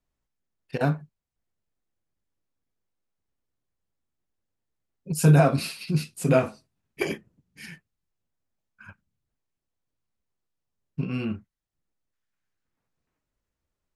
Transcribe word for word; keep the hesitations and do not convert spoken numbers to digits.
Ya, sedap, sedap. Mm-mm.